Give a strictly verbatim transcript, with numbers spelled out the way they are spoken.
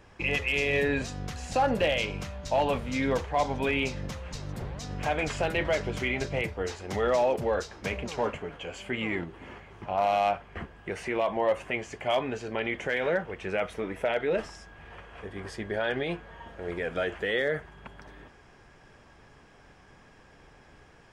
It is Sunday. All of you are probably having Sunday breakfast, reading the papers, and we're all at work making Torchwood just for you. Uh, you'll see a lot more of things to come. This is my new trailer, which is absolutely fabulous. If you can see behind me, and we get right there.